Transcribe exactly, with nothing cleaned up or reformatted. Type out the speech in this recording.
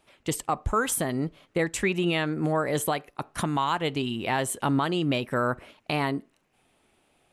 just a person. They're treating him more as like a commodity, as a money maker. And